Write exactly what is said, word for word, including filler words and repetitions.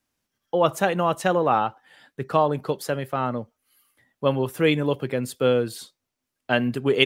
Oh, I tell you, no, I tell a lie. The Carling Cup semi-final when we were three nil up against Spurs, and we